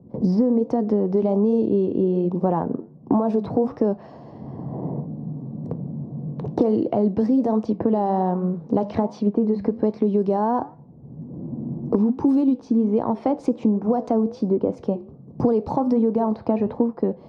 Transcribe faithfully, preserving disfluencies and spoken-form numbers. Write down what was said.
the méthode de, de l'année et, et voilà, moi je trouve que qu'elle elle bride un petit peu la, la créativité de ce que peut être le yoga. Vous pouvez l'utiliser, en fait c'est une boîte à outils de Gasquet. Pour les profs de yoga en tout cas, je trouve que